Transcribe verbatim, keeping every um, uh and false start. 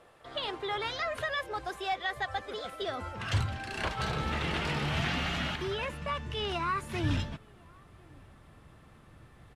Ejemplo, le lanza las motosierras a Patricio. ¿Y esta qué hace?